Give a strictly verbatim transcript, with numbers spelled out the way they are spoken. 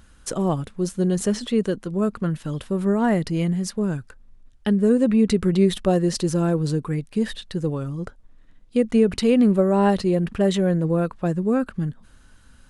Its art was the necessity that the workman felt for variety in his work, and though the beauty produced by this desire was a great gift to the world, yet the obtaining variety and pleasure in the work by the workman